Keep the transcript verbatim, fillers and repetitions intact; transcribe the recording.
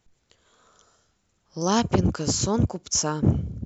лапенко сон купца